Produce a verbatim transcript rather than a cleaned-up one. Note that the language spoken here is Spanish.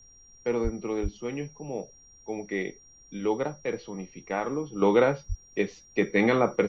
pero dentro del sueño es como, como que logras personificarlos, logras es, que tengan la